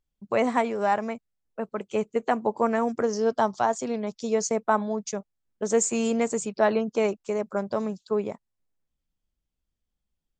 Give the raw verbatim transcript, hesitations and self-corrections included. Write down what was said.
puedas ayudarme, pues porque este tampoco no es un proceso tan fácil y no es que yo sepa mucho. Entonces sí necesito a alguien que, que de pronto me instruya.